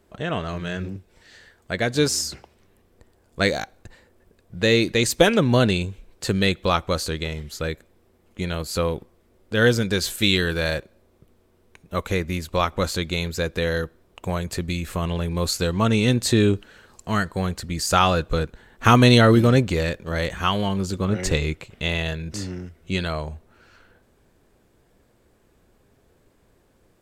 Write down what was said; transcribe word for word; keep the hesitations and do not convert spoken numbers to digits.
I don't know, man. Mm-hmm. Like I just like they they spend the money to make blockbuster games, like, you know, so there isn't this fear that, okay, these blockbuster games that they're going to be funneling most of their money into aren't going to be solid. But how many are we going to get, right? How long is it going right. to take? And, mm-hmm. you know,